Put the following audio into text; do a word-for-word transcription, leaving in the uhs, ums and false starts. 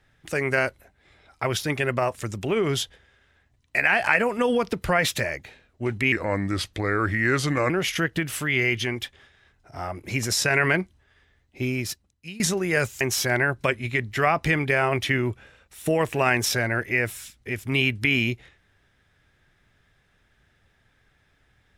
thing that I was thinking about for the Blues, and I, I don't know what the price tag would be on this player. He is an unrestricted free agent. Um, he's a centerman. He's easily a thin center, but you could drop him down to fourth line center if if need be.